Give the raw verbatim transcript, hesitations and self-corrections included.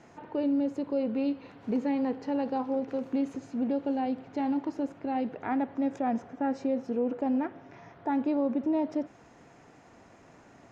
आपको इनमें से कोई भी डिज़ाइन अच्छा लगा हो तो प्लीज़ इस वीडियो को लाइक, चैनल को सब्सक्राइब एंड अपने फ्रेंड्स के साथ शेयर ज़रूर करना ताकि वो भी इतने अच्छे